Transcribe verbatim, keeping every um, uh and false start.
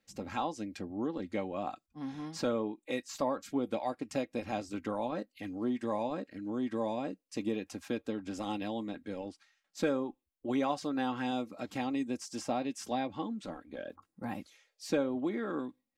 of housing to really go up. Mm-hmm. So it starts with the architect that has to draw it and redraw it and redraw it to get it to fit their design element bills. So we also now have a county that's decided slab homes aren't good. Right. So we're